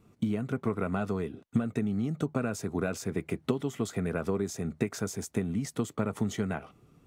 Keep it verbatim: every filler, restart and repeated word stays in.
y han reprogramado el mantenimiento para asegurarse de que todos los generadores en Texas estén listos para funcionar.